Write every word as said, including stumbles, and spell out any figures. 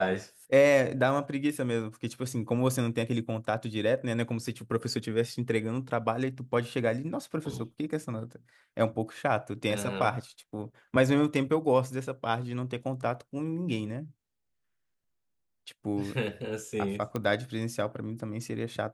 É, dá uma preguiça mesmo, porque, tipo assim, como você não tem aquele contato direto, né? Não é como se tipo, o professor estivesse te entregando um trabalho e tu pode chegar ali, nossa, professor, por que que essa nota? É um pouco chato, tem essa Uhum. parte, tipo, mas ao mesmo tempo eu gosto dessa parte de não ter contato com ninguém, né? Tipo, a Sim. faculdade presencial pra mim também seria chato.